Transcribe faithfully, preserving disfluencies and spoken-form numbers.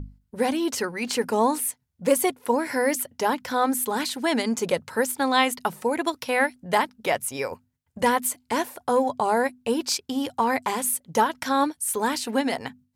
Ready to reach your goals? Visit forhers.com slash women to get personalized, affordable care that gets you. That's F-O-R-H-E-R-S dot com slash women.